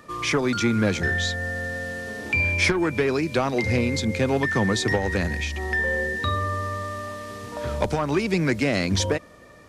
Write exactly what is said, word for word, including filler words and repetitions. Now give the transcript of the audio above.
Shirley Jean Measures. Sherwood Bailey, Donald Haynes, and Kendall McComas have all vanished. Upon leaving the gang, Spank